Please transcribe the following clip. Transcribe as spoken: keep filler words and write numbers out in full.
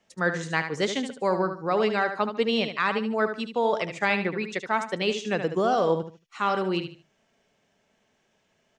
mergers and acquisitions, or we're growing our company and adding more people and trying to reach across the nation or the globe, how do we